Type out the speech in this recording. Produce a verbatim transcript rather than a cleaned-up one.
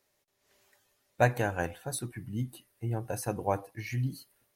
Pacarel face au public, ayant à sa droite Julie